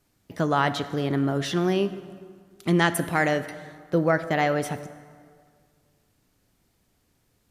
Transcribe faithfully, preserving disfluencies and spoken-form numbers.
psychologically and emotionally. And that's a part of the work that I always have to